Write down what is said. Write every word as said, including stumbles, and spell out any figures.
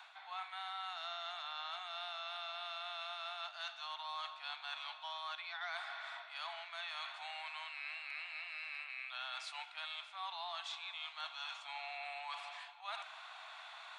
وما أدراك ما القارعة يوم يكون الناس كالفراش المبثوث